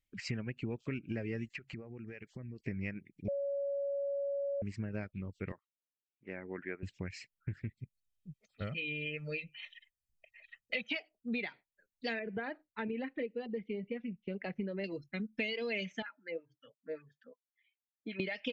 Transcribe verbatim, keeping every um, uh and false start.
Si no me equivoco, le había dicho que iba a volver cuando tenían la misma edad, ¿no? Pero ya volvió después. ¿No? Sí, muy. Es que, mira, la verdad, a mí las películas de ciencia ficción casi no me gustan, pero esa me gustó, me gustó. Y mira que